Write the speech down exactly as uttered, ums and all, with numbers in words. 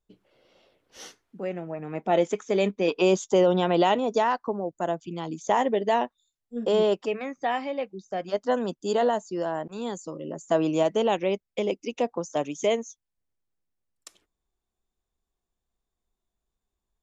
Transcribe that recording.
Bueno, bueno, me parece excelente. Este, doña Melania, ya como para finalizar, ¿verdad? Ujú. Eh, ¿qué mensaje le gustaría transmitir a la ciudadanía sobre la estabilidad de la red eléctrica costarricense?